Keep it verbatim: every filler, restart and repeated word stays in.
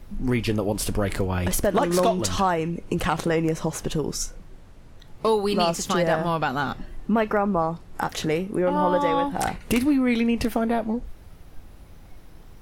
region that wants to break away. I spent like a long Scotland. time in Catalonia's hospitals. Oh, we need to find year. out more about that. My grandma, actually. We were on Aww. holiday with her. Did we really need to find out more?